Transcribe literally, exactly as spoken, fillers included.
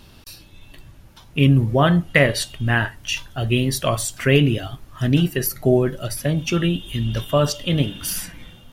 In one Test match against Australia, Hanif scored a century in the first innings.